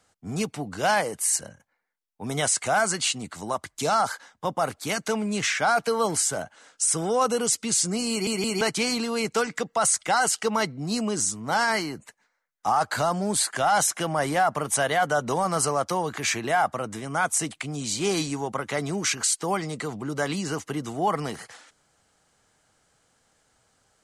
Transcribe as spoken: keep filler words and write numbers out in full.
не пугается. У меня сказочник в лаптях по паркетам не шатывался, своды расписные затейливые только по сказкам одним и знает. А кому сказка моя про царя Додона золотого кошеля, про двенадцать князей его, про конюшек, стольников, блюдолизов придворных...